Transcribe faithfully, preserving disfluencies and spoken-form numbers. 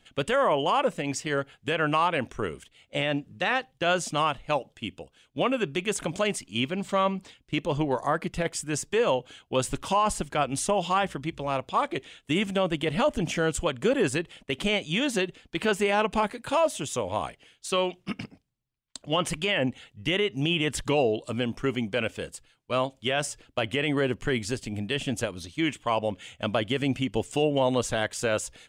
But there are a lot of things here that are not improved, and that does not help people. One of the biggest complaints, even from people who were architects of this bill, was the costs have gotten so high for people out of pocket that even though they get health insurance, what good is it? They can't use it because the out-of-pocket costs are so high. So once again, did it meet its goal of improving benefits? Well, yes, by getting rid of pre-existing conditions, that was a huge problem. And by giving people full wellness access